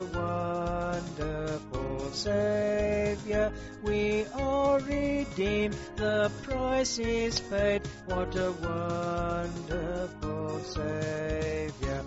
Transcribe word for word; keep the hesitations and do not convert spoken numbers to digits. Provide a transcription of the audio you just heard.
Wonderful Savior, we are redeemed, the price is paid. What a wonderful Savior.